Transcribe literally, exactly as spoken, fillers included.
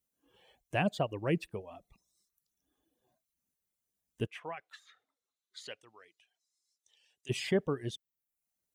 That's how the rates go up. The trucks set the rate. The shipper is